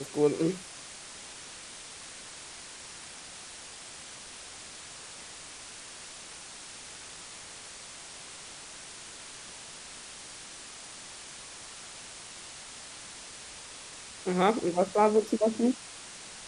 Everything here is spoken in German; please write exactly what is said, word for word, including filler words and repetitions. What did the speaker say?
Sekunden. Aha, und was da wird zum Beispiel?